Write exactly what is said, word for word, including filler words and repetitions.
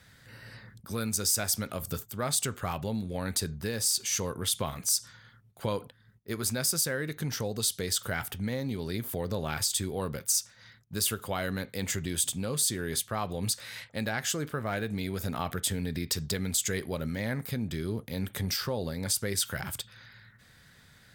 Glenn's assessment of the thruster problem warranted this short response. Quote, "It was necessary to control the spacecraft manually for the last two orbits. This requirement introduced no serious problems and actually provided me with an opportunity to demonstrate what a man can do in controlling a spacecraft."